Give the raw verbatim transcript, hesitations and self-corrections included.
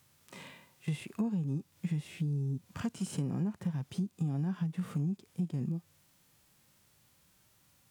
Je suis Aurélie, je suis praticienne en art-thérapie et en art radiophonique également.